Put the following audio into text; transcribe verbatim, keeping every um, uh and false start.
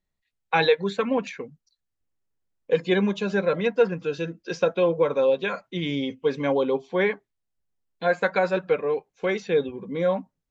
A él le gusta mucho. Él tiene muchas herramientas, entonces él está todo guardado allá. Y pues mi abuelo fue a esta casa, el perro fue y se durmió.